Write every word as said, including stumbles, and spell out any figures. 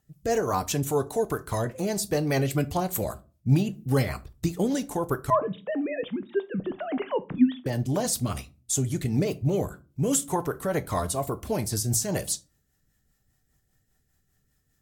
Better option for a corporate card and spend management platform. Meet Ramp, the only corporate card and spend management system designed to help you spend less money so you can make more. Most corporate credit cards offer points as incentives.